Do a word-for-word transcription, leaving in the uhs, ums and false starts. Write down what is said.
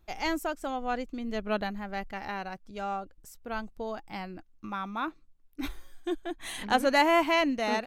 En sak som har varit mindre bra den här veckan är att jag sprang på en mamma. Mm. Alltså det här händer